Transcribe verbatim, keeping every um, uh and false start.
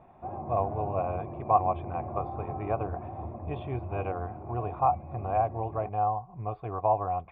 Well, we'll uh, keep on watching that closely. The other issues that are really hot in the ag world right now mostly revolve around